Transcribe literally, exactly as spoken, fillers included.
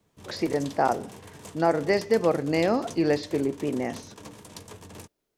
Occidental: nord-est de Borneo i les Filipines.